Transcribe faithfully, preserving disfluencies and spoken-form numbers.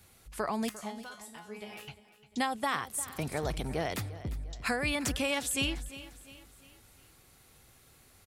for only ten bucks every day. Now that's finger licking good. Hurry into K F C